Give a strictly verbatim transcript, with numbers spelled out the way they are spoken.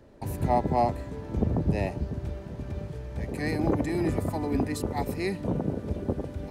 Off the car park there. Okay, and what we're doing is we're following this path here.